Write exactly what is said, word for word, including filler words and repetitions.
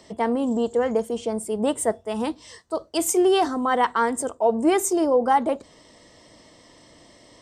Vitamin B twelve deficiency देख सकते हैं। तो इसलिए हमारा आंसर ऑब्वियसली होगा डेट